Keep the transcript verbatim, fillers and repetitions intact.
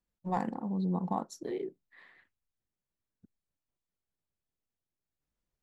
漫啊，或是漫画之类的。